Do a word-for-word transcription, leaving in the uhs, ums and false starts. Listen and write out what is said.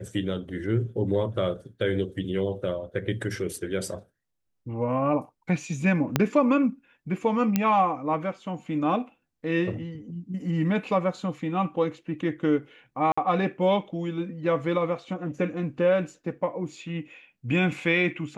finale du jeu, au moins tu as, une opinion, tu as quelque chose, c'est bien ça. Voilà, précisément. Des fois même, des fois même, il y a la version finale et ils, ils- ils mettent la version finale pour expliquer que à, à l'époque où il il y avait la version Intel Intel, c'était pas aussi bien fait, tout ça.